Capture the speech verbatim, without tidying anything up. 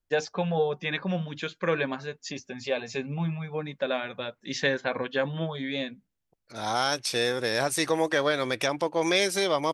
Ya es como, tiene como muchos problemas existenciales. Es muy, muy bonita, la verdad, y se desarrolla muy bien. Ah, chévere. Es así como que, bueno, me quedan pocos meses, vamos